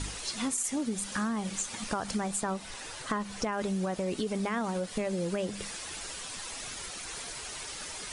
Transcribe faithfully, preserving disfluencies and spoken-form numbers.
She has Sylvie's eyes, I thought to myself, half doubting whether even now I were fairly awake.